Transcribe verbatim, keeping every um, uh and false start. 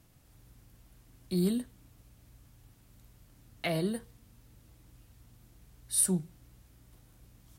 Il, elle, sous.